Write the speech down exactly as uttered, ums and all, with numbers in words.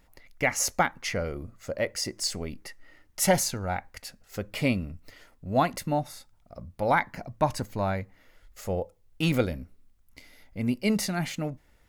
Gazpacho for Exit Suite, Tesseract for King, White Moth, Black Butterfly for Evelyn. In the international